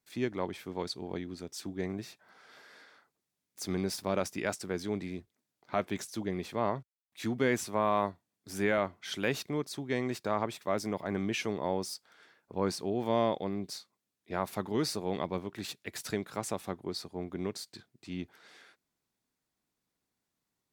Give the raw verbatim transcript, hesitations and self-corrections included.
vier, glaube ich, für Voice-over-User zugänglich. Zumindest war das die erste Version, die halbwegs zugänglich war. Cubase war sehr schlecht nur zugänglich. Da habe ich quasi noch eine Mischung aus Voice-over und ja, Vergrößerung, aber wirklich extrem krasser Vergrößerung genutzt, die